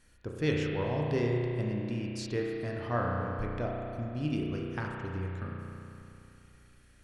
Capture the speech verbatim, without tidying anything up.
The fish were all dead and indeed stiff and hard when picked up immediately after the occurrence.